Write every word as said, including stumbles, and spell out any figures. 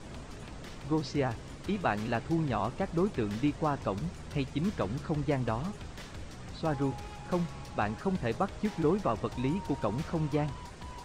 Gosia, ý bạn là thu nhỏ các đối tượng đi qua cổng, hay chính cổng không gian đó? Soaru, không, bạn không thể bắt chước lối vào vật lý của cổng không gian.